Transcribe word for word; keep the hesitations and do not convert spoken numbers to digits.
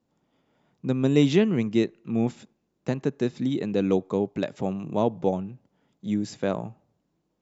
the Malaysian ringgit moved tentatively in the local platform while bond yields fell